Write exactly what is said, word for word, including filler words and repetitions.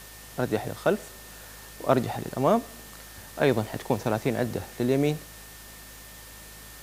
أرجح للخلف وأرجح للأمام. أيضا حتكون ثلاثين عدة لليمين